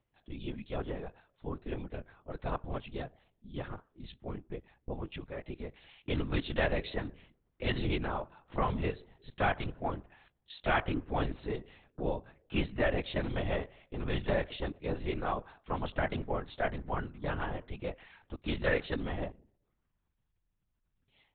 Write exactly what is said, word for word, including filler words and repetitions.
तो ये भी क्या हो जाएगा फोर किलोमीटर, और कहाँ पहुंच गया, यहाँ इस पॉइंट पे पहुंच चुका है, ठीक है। इन which direction is he now from his starting point, starting point से वो किस डायरेक्शन में है, इन which direction is he now from starting point, starting point यहाँ है, ठीक है। तो किस डायरेक्शन में है,